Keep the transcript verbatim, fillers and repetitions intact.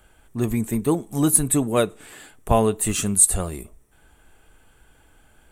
living thing. Don't listen to what politicians tell you.